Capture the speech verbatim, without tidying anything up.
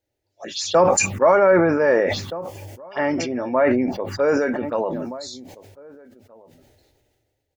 I stopped right over there, panting and waiting for further developments.